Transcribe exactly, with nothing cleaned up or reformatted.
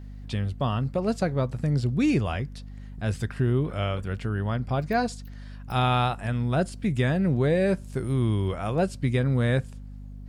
James Bond, but let's talk about the things we liked as the crew of the Retro Rewind podcast. Uh, and let's begin with, ooh, uh, let's begin with